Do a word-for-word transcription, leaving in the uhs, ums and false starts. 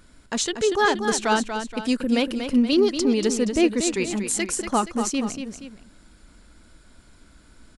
I should be glad, Lestrade, if you could make it convenient to meet us at Baker Street at six o'clock this evening.